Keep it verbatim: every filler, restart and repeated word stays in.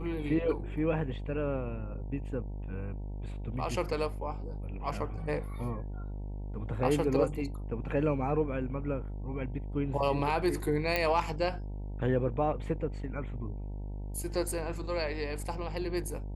قول في لي. في واحد اشترى بيتزا ب ستمية جنيه عشرة آلاف واحدة. ولا مش عارف. عشرة آلاف. اه انت متخيل عشرة آلاف دلوقتي، بيتكوين. انت متخيل لو معاه ربع المبلغ، ربع البيتكوينز ولو دي معاه دلوقتي بيتكويناية واحدة هي ب ستة وتسعين ألف دولار. ستة وتسعين ألف دولار يفتح له محل بيتزا.